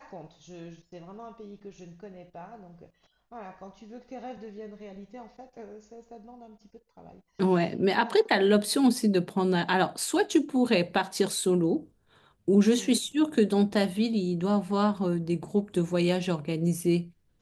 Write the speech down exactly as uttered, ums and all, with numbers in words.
compte. Je, je- c'est vraiment un pays que je ne connais pas. Donc, euh, voilà, quand tu veux que tes rêves deviennent réalité, en fait, euh, ça, ça demande un petit peu de travail. Ouais, mais après, tu as l'option aussi de prendre... un- Alors, soit tu pourrais partir solo, ou je suis Mhm. sûre que dans ta ville, il doit y avoir euh, des groupes de voyage organisés.